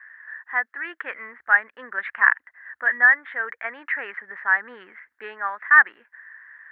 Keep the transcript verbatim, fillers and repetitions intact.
had three kittens by an English cat, but none showed any trace of the Siamese, being all tabby.